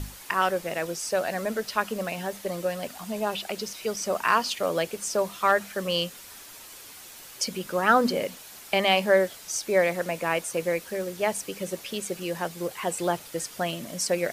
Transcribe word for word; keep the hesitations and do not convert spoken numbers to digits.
out of it. I was so, and I remember talking to my husband and going like, oh my gosh, I just feel so astral. Like it's so hard for me to be grounded. And I heard Spirit, I heard my guide say very clearly, yes, because a piece of you have has left this plane. And so you're